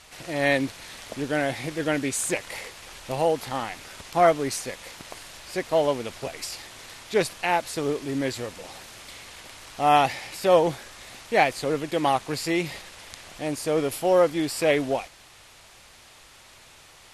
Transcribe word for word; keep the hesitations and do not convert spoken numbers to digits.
and you're gonna they're gonna be sick the whole time, horribly sick, sick all over the place, just absolutely miserable. Uh, so, yeah, it's sort of a democracy, and so the four of you say what?